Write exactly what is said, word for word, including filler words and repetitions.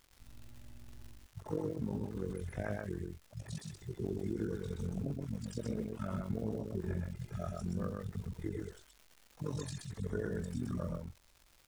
Amore cari, amore amor,